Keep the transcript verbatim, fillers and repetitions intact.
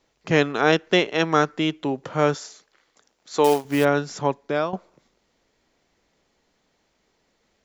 can I take M R T to Parc Sovereign Hotel